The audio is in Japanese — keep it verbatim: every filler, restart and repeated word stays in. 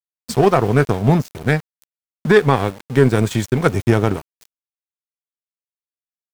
そうだろうねとは思うんですよね。で、まあ、現在のシステムが出来上がるわけです。